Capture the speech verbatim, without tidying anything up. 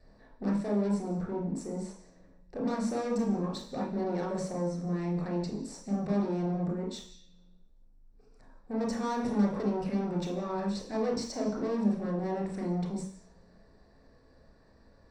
my follies and imprudences, but my soul did not, like many other souls of my acquaintance, embody an umbrage. When the time for my quitting Cambridge arrived, I went to take leave of my learned friend, Miss